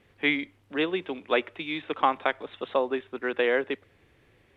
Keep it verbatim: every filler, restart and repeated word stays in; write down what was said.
who really don't like to use the contactless facilities that are there. They